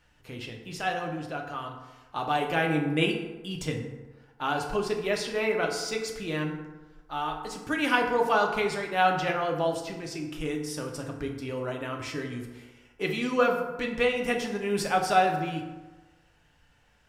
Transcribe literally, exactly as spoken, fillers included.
Eastside O News dot com uh, by a guy named Nate Eaton. Uh, it was posted yesterday at about six p m Uh, it's a pretty high-profile case right now. In general, it involves two missing kids, so it's like a big deal right now. I'm sure you've, if you have been paying attention to the news outside of the